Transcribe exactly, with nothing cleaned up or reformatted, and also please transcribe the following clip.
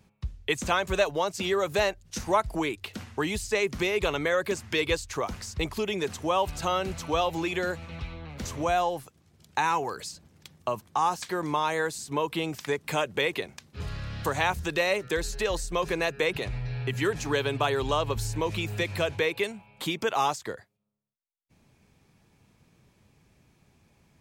It's time for that once-a-year event, Truck Week, where you save big on America's biggest trucks, including the twelve-ton, twelve-liter, twelve hours of Oscar Mayer smoking thick-cut bacon. For half the day, they're still smoking that bacon. If you're driven by your love of smoky, thick-cut bacon, keep it Oscar.